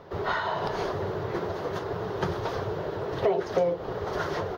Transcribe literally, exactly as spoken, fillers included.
Thanks, babe.